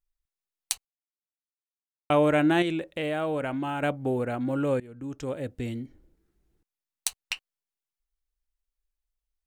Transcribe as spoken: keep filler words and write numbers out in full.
Aora Nile e aora ma rabora moloyo duto e piny.